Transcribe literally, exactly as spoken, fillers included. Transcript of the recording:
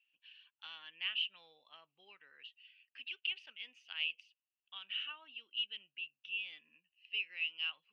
uh, national uh, borders. Could you give some insights on how you even begin figuring out